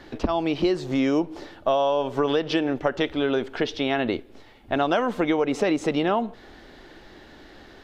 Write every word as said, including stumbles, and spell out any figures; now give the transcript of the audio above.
tell me his view of religion and particularly of Christianity. And I'll never forget what he said. He said, you know,